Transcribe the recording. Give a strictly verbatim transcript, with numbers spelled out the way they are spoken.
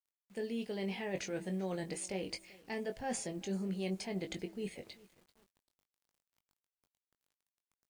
the legal inheritor of the Norland estate, and the person to whom he intended to bequeath it.